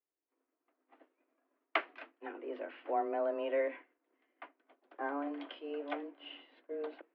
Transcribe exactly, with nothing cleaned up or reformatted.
Now these are four millimeter Allen key wrench screws.